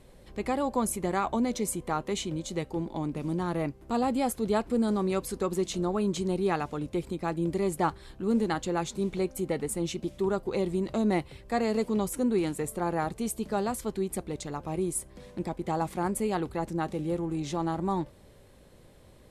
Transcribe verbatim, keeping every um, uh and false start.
pe care o considera o necesitate și nici de cum o îndemânare. Palladio a studiat până în o mie opt sute optzeci și nouă ingineria la Politehnica din Dresda, luând în același timp lecții de desen și pictură cu Erwin Öme, care, recunoscându-i înzestrarea artistică, l-a sfătuit să plece la Paris. În capitala Franței a lucrat în atelierul lui Jean Armand.